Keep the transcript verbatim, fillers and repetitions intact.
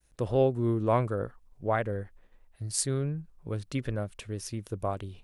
The hole grew longer, wider, and soon was deep enough to receive the body.